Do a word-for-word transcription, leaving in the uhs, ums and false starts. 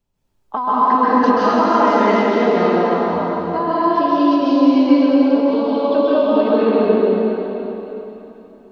아, 그, 그 가사를 기억이 안 나요. 딱히 조금 뭐 이런